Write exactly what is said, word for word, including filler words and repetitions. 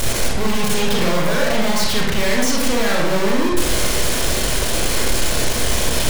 Will you take it over and ask your parents if they are willing?